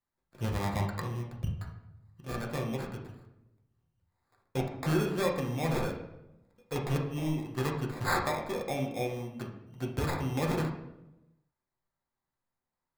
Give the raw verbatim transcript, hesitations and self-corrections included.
Jedna matka jednak, jedna mostyków. Observe the mother. Open directed starter on, on the, the best mother